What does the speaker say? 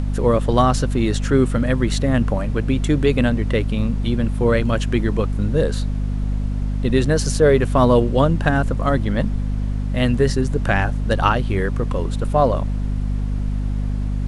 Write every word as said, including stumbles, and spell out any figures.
or a philosophy is true from every standpoint would be too big an undertaking even for a much bigger book than this. It is necessary to follow one path of argument, and this is the path that I here propose to follow.